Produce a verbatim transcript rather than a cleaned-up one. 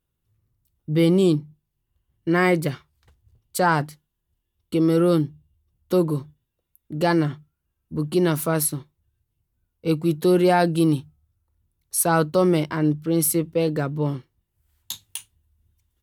Benin, Niger, Chad, Cameroon, Togo, Ghana, Burkina Faso, Equatorial Guinea, Sao Tome and Principe, Gabon.